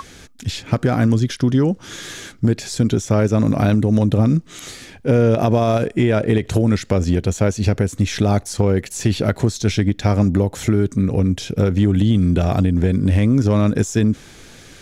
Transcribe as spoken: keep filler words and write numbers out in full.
Ich habe ja ein Musikstudio mit Synthesizern und allem drum und dran, äh, aber eher elektronisch basiert. Das heißt, ich habe jetzt nicht Schlagzeug, zig akustische Gitarren, Blockflöten und äh, Violinen da an den Wänden hängen, sondern es sind